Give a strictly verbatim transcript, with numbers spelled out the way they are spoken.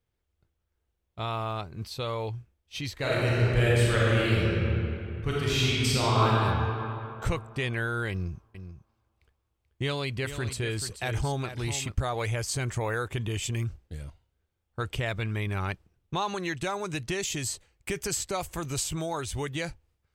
Uh, and so she's got to get the beds ready, put the sheets on, cook dinner, and, and the only difference the only is difference at is home, at, at least, home, she probably has central air conditioning. Yeah. Her cabin may not. Mom, when you're done with the dishes, get the stuff for the s'mores, would you?